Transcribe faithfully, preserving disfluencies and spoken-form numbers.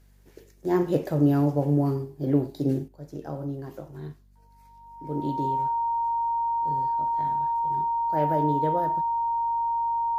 ย่ามเห็ดข้าวเหนียวบองม่วงให้ลูกกินก็จะเอานี่งัดออกมาบนดีๆวะเออเขาตาวะไปเนาะคอยไว้นี่ได้ว่า